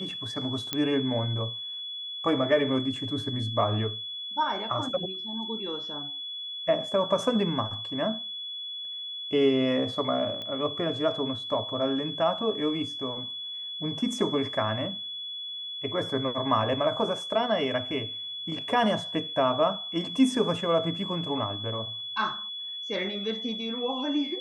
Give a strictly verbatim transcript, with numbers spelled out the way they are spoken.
ci possiamo costruire il mondo. Poi magari me lo dici tu se mi sbaglio. Vai, Ah, stavo, raccontami, sono curiosa. eh, stavo passando in macchina e insomma avevo appena girato uno stop, ho rallentato e ho visto un tizio col cane, e questo è normale, ma la cosa strana era che il cane aspettava e il tizio faceva la pipì contro un albero. Ah, si erano invertiti i ruoli.